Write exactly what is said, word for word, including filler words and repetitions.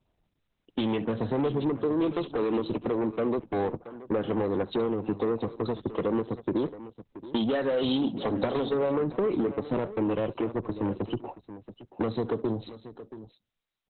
Y mientras hacemos los mantenimientos podemos ir preguntando por las remodelaciones y todas esas cosas que queremos adquirir y ya de ahí soltarnos nuevamente y empezar a ponderar qué es lo que se necesita. No sé qué opinas.